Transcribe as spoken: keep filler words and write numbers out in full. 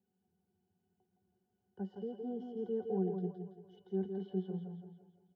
последняя серия ольги четвертый сезон